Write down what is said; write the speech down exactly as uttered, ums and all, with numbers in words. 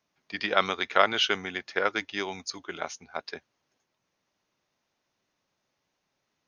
die die amerikanische Militärregierung zugelassen hatte.